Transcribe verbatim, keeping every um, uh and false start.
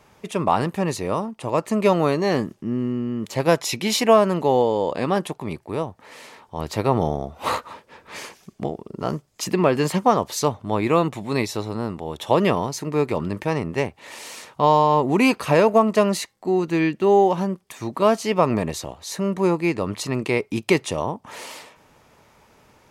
좀 많은 편이세요? 저 같은 경우에는 음, 제가 지기 싫어하는 거에만 조금 있고요. 어, 제가 뭐 뭐 난 지든 말든 상관없어 뭐 이런 부분에 있어서는 뭐 전혀 승부욕이 없는 편인데 어, 우리 가요광장 식구들도 한 두 가지 방면에서 승부욕이 넘치는 게 있겠죠.